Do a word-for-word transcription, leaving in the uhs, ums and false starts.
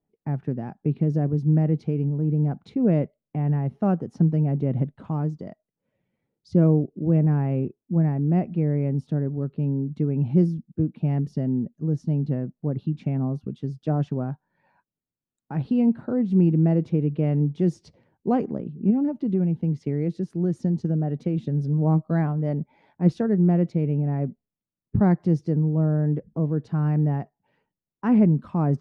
after that because I was meditating leading up to it, and I thought that something I did had caused it. So when I when I met Gary and started working, doing his boot camps and listening to what he channels, which is Joshua, uh, he encouraged me to meditate again, just lightly. You don't have to do anything serious. Just listen to the meditations and walk around. And I started meditating, and I practiced and learned over time that I hadn't caused